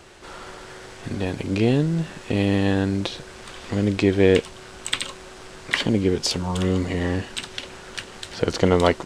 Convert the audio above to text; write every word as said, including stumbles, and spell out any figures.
and then again, and I'm gonna give it I'm just gonna give it some room here, so it's gonna like